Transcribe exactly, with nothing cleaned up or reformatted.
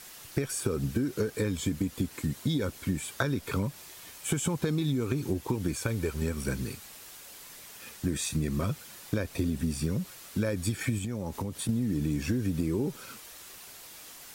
personnes de E L G B T Q I A plus, à l'écran se sont améliorées au cours des cinq dernières années. Le cinéma, la télévision, la diffusion en continu et les jeux vidéo